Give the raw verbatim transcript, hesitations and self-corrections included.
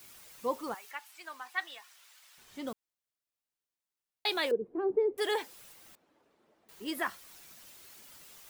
僕はイカツチの正宮。主の今より参戦する。いざ